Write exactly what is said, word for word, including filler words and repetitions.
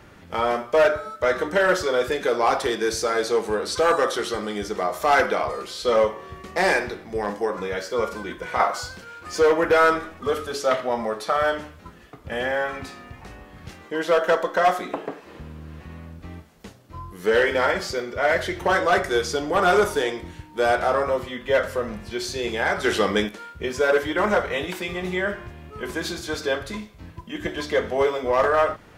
Um, but by comparison, I think a latte this size over at Starbucks or something is about five dollars. So, and more importantly, I still have to leave the house. So we're done. Lift this up one more time, and here's our cup of coffee. Very nice, and I actually quite like this. And one other thing that I don't know if you'd get from just seeing ads or something is that if you don't have anything in here, if this is just empty, you can just get boiling water out.